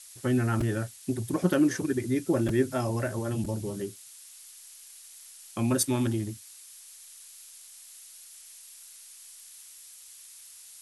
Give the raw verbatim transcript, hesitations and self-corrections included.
الفاينل عامل ايه ده؟ انتوا بتروحوا تعملوا شغل بايديكم ولا بيبقى ورقه وقلم برضه ولا ايه؟ امال اسمه عمل ايه دي؟